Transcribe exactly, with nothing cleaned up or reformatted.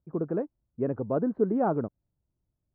கொடுக்கல, எனக்கு பதில் சொல்லியே ஆகணும்.